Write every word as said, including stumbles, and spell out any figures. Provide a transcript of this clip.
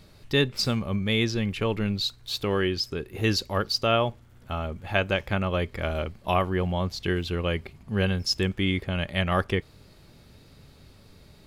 did some amazing children's stories that his art style uh, had that kind of like uh, Aw Real Monsters or like Ren and Stimpy kind of anarchic.